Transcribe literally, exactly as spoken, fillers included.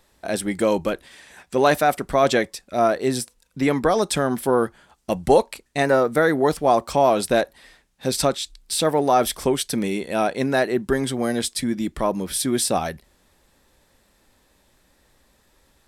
as we go. But the Life After Project uh, is the umbrella term for a book and a very worthwhile cause that has touched several lives close to me uh, in that it brings awareness to the problem of suicide.